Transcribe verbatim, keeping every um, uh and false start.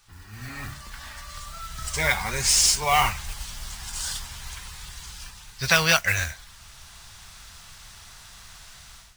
这俩的丝袜，这带五眼的。